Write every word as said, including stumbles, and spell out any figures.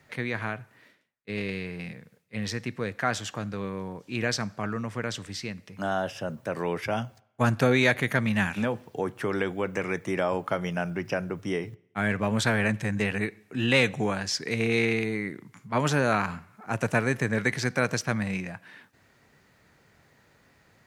que viajar eh, en ese tipo de casos, cuando ir a San Pablo no fuera suficiente? A Santa Rosa. ¿Cuánto había que caminar? No, ocho leguas de retirado caminando, echando pie. A ver, vamos a ver a entender. Leguas. Eh, vamos a, a tratar de entender de qué se trata esta medida.